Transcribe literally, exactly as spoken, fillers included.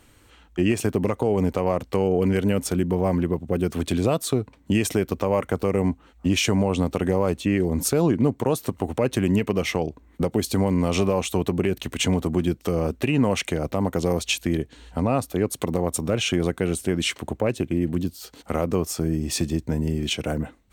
Если это бракованный товар, то он вернется либо вам, либо попадет в утилизацию. Если это товар, которым еще можно торговать, и он целый, ну, просто покупателю не подошел. Допустим, он ожидал, что у табуретки почему-то будет а, три ножки, а там оказалось четыре. Она остается продаваться дальше, ее закажет следующий покупатель и будет радоваться и сидеть на ней вечерами.